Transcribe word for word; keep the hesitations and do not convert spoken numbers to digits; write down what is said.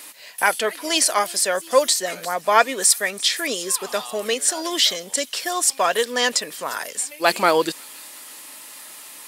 after a police officer approached them while Bobby was spraying trees with a homemade solution to kill spotted lanternflies. Like my older